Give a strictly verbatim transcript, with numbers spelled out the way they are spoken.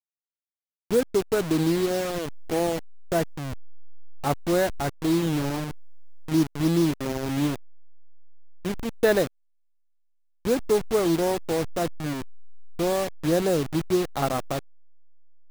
Dia suka beliau ko kaki apue aklino libuni ngoni itu tele dia topue ngo ko kaki so yele dige arapat